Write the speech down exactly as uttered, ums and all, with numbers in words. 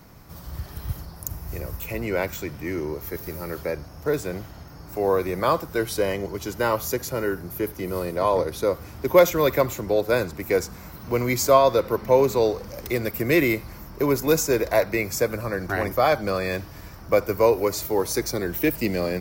you know, can you actually do a fifteen hundred bed prison for the amount that they're saying, which is now six hundred fifty million dollars? So the question really comes from both ends, because when we saw the proposal in the committee, it was listed at being seven hundred twenty-five right. million, but the vote was for six hundred fifty million.